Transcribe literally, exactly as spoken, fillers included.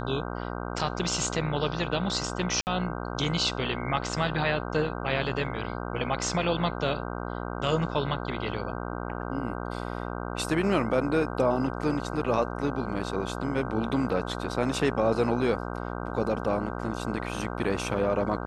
tatlı bir sistemim olabilirdi ama o sistemi şu an geniş, böyle maksimal bir hayatta hayal edemiyorum. Böyle maksimal olmak da dağınık olmak gibi geliyor bana. Hmm. İşte bilmiyorum, ben de dağınıklığın içinde rahatlığı bulmaya çalıştım ve buldum da açıkçası. Hani şey bazen oluyor, bu kadar dağınıklığın içinde küçücük bir eşyayı aramak